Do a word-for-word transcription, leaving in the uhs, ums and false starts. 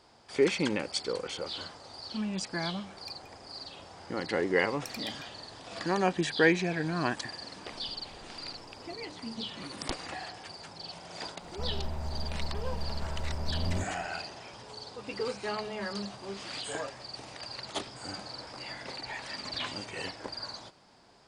Fishing net still or something. Let me just grab him. You want to try to grab him? Yeah. I don't know if he sprays yet or not. Come here, sweetie. Come on. Come on. Well, if he goes down there, I'm going to close the door. Okay.